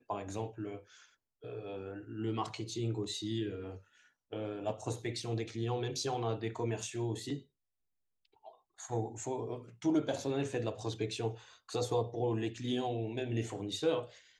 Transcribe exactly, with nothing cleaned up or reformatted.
par exemple euh, le marketing aussi, euh, euh, la prospection des clients, même si on a des commerciaux aussi. Faut, faut, tout le personnel fait de la prospection, que ce soit pour les clients ou même les fournisseurs.